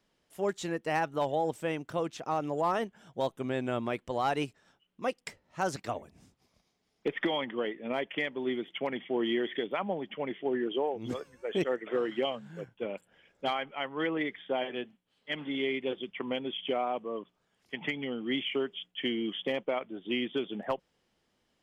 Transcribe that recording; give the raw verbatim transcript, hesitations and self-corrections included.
fortunate to have the Hall of Fame coach on the line. Welcome in, uh, Mike Bellotti. Mike, how's it going? It's going great, and I can't believe it's twenty-four years because I'm only twenty-four years old, so that means I started very young. But uh, now I'm, I'm really excited. M D A does a tremendous job of continuing research to stamp out diseases and help